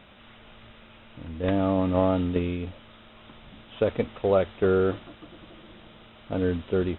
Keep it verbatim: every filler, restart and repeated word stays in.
And down on the second collector, one hundred thirty